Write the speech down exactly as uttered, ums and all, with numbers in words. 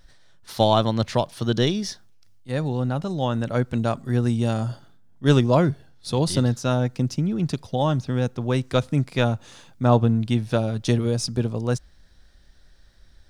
five on the trot for the D's. Yeah, well, another line that opened up really, uh, really low, Sauce, and it's uh, continuing to climb throughout the week. I think uh, Melbourne give uh, J W S a bit of a lesson.